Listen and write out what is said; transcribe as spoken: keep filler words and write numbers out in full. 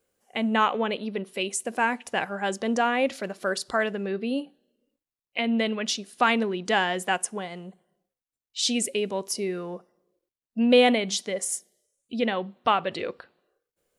and not want to even face the fact that her husband died for the first part of the movie. And then when she finally does, that's when she's able to manage this, you know, Babadook.